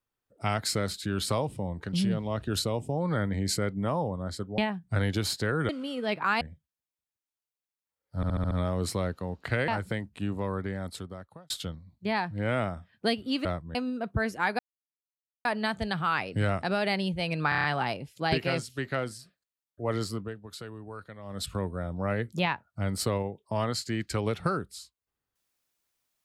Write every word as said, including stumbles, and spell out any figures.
access to your cell phone. Can mm-hmm. she unlock your cell phone? And he said no. And I said, well, yeah. And he just stared at me like I. And I was like, okay, yeah. I think you've already answered that question. Yeah. Yeah. Like even I'm a person, I've got, got nothing to hide yeah. about anything in my life. Like because, if, because what does the big book say? We work an honest program, right? Yeah. And so honesty till it hurts.